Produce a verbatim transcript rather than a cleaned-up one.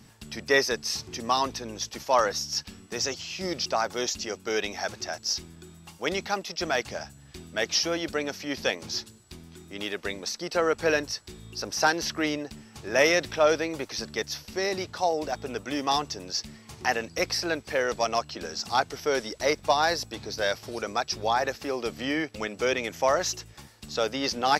to deserts, to mountains, to forests, there's a huge diversity of birding habitats. When you come to Jamaica, make sure you bring a few things. You need to bring mosquito repellent, some sunscreen, layered clothing because it gets fairly cold up in the Blue Mountains, and an excellent pair of binoculars. I prefer the eight bys because they afford a much wider field of view when birding in forest. So these Nike